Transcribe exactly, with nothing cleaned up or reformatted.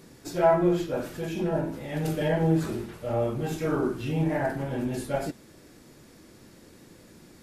Established that petitioner and the families of uh, Mister Gene Hackman and Miss Betsy